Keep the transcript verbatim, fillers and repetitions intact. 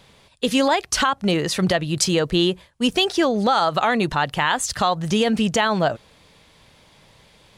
If you like top news from W T O P, we think you'll love our new podcast called the D M V Download.